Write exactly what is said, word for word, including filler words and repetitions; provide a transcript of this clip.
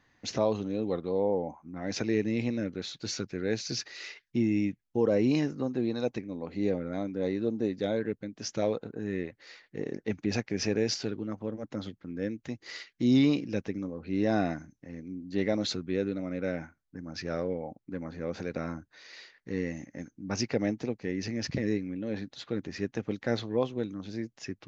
Estados Unidos guardó naves alienígenas, restos extraterrestres, y por ahí es donde viene la tecnología, ¿verdad? De ahí es donde ya de repente está, eh, eh, empieza a crecer esto de alguna forma tan sorprendente y la tecnología eh, llega a nuestras vidas de una manera demasiado, demasiado acelerada. Eh, eh, básicamente lo que dicen es que en mil novecientos cuarenta y siete fue el caso Roswell, no sé si, si tú